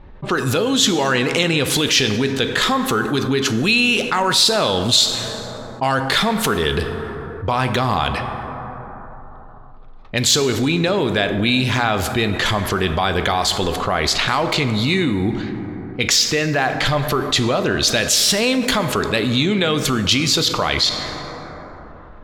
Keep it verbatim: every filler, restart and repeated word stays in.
Comfort those who are in any affliction with the comfort with which we ourselves are comforted by God. And so if we know that we have been comforted by the gospel of Christ, how can you extend that comfort to others? That same comfort that you know through Jesus Christ